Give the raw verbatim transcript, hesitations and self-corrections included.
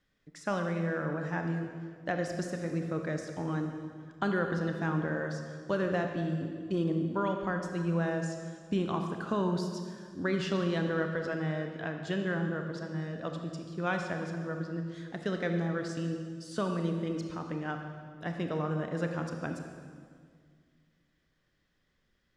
accelerator or what have you that is specifically focused on underrepresented founders, whether that be being in rural parts of the U S, being off the coast, racially underrepresented, uh, gender underrepresented, L G B T Q I status underrepresented. I feel like I've never seen so many things popping up. I think a lot of that is a consequence